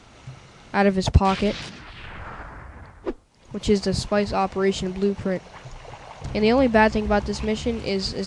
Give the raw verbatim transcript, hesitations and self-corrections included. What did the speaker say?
out of his pocket, which is the Spice Operation Blueprint. And the only bad thing about this mission is, is